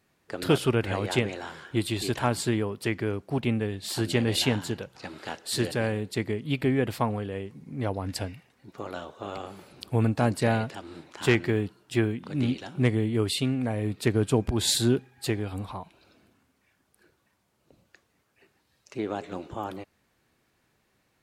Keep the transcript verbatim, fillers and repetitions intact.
特殊的条件，也就是它是有这个固定的时间的限制的，是在这个一个月的范围内要完成。我们大家这个就你那个有心来这个做布施，这个很好。